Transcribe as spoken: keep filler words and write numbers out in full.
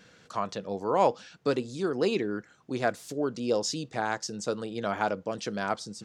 content overall. But a year later, we had four D L C packs and suddenly, you know, had a bunch of maps and some